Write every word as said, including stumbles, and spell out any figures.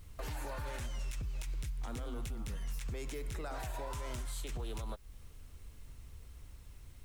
for me. I'm not looking best. Make it clap for me. Shit, what your mama.